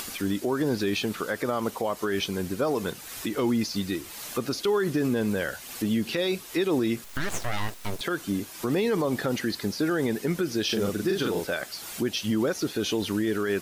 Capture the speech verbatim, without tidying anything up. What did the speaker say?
through the Organization for Economic Cooperation and Development, the O E C D. But the story didn't end there. The U K, Italy, Austria, and Turkey remain among countries considering an imposition of a digital tax, which U S officials reiterated